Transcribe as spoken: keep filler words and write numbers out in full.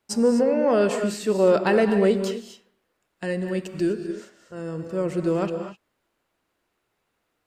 En ce moment, euh, je suis sur euh, Alan Wake, Alan Wake deux, euh, un peu un jeu d'horreur.